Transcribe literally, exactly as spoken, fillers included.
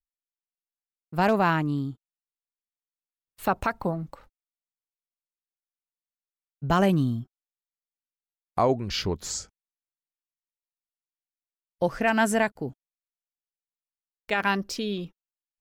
Varování. Verpackung. Balení. Augenschutz. Ochrana zraku. Garantie.